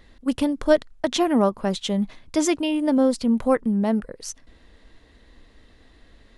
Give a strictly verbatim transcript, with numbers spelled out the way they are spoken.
we can put a general question designating the most important members.